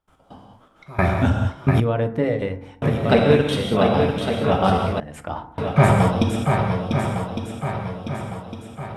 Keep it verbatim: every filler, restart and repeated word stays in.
はい。言われて、で今いろいろチェックがあるじゃないですか。